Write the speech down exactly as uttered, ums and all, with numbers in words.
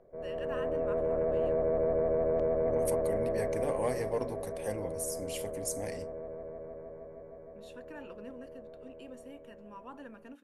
ده غادة عادل معاه في العربية. فكرني بيها كده، اه هي برضو كانت حلوة بس مش فاكر اسمها ايه. مش فاكرة الأغنية، الأغنية كانت بتقول ايه، بس هي كانت مع بعض لما كانوا في